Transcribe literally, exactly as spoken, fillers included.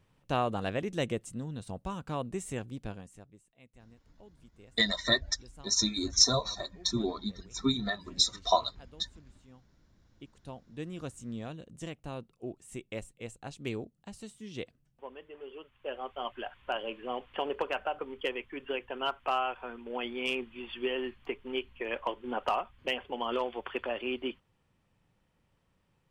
dans la vallée de la Gatineau ne sont pas encore desservis par un service Internet haute vitesse. In effect, the city itself had two or even three members of parliament. Écoutons Denis Rossignol, directeur au C S S H B O, à ce sujet. On va mettre des mesures différentes en place. Par exemple, si on n'est pas capable de communiquer avec eux directement par un moyen visuel, technique, euh, ordinateur, bien à ce moment-là, on va préparer des